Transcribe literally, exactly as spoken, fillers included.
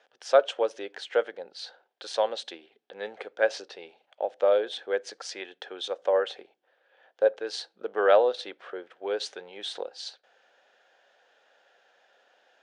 But such was the extravagance, dishonesty, and incapacity of those who had succeeded to his authority, that this liberality proved worse than useless.